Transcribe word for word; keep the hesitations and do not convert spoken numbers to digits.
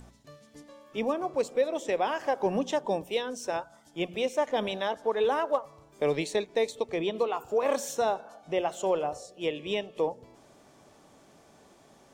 Y bueno, pues Pedro se baja con mucha confianza y empieza a caminar por el agua. Pero dice el texto que viendo la fuerza de las olas y el viento,